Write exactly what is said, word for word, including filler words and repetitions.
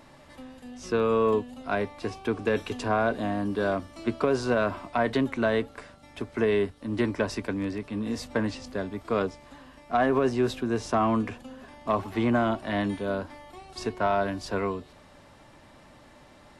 So I just took that guitar, and uh, because uh, I didn't like to play Indian classical music in Spanish style, because I was used to the sound of veena and uh, sitar and sarod.